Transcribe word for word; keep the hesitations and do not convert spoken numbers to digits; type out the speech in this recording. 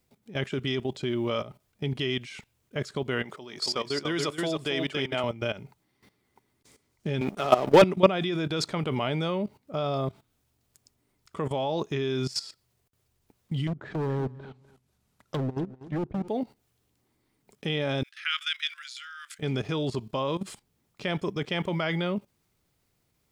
actually be able to uh, engage Excalibarium Coalesce. So there, there is a full day between now and then. And uh, one one idea that does come to mind, though, uh, Craval, is you could alert your people and have them in reserve in the hills above Campo, the Campo Magno.